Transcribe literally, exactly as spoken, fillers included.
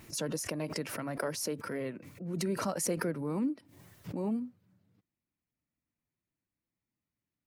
are disconnected from like our sacred, do we call it sacred wound? Womb?